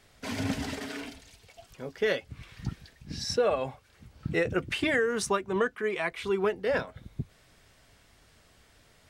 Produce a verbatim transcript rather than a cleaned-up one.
Okay, so it appears like the mercury actually went down.